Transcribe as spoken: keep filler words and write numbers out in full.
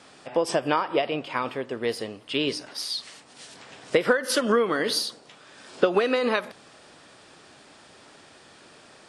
disciples have not yet encountered the risen Jesus. They've heard some rumors. The women have